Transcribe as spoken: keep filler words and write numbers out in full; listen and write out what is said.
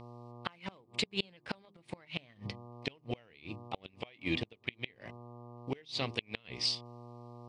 I hope to be in a coma beforehand. Don't worry, I'll invite you to the premiere. Wear something nice.